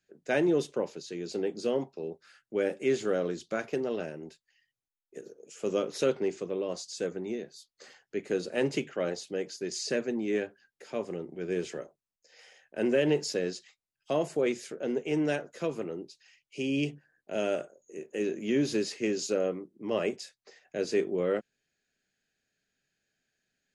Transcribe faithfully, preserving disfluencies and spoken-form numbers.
Daniel's prophecy is an example where Israel is back in the land for the, certainly for the last seven years, because Antichrist makes this seven-year covenant with Israel. And then it says, halfway through, and in that covenant, he uh, uses his um, might, as it were,